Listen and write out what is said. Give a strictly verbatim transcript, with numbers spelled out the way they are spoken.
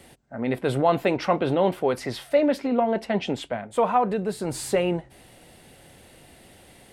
I mean, if there's one thing Trump is known for, it's his famously long attention span. So how did this insane